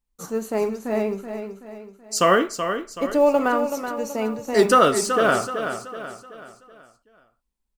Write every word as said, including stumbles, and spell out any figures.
It's the same thing. Sorry? Sorry? Sorry? It all amounts to the same thing. It does, it does. Yeah. Yeah. Yeah.